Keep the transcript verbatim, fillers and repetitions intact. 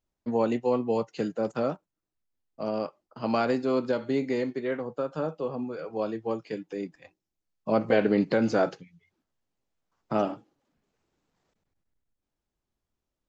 Volleyball बहुत खेलता था। अ, हमारे जो जब भी गेम पीरियड होता था तो हम वॉलीबॉल खेलते ही थे, और बैडमिंटन साथ में भी। हाँ।